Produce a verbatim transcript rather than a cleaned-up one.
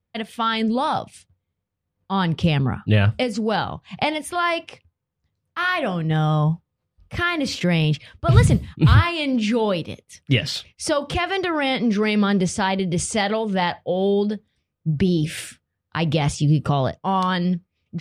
to find love on camera yeah. as well. And it's like, I don't know, kind of strange. But listen, I enjoyed it. Yes. So Kevin Durant and Draymond decided to settle that old beef, I guess you could call it, on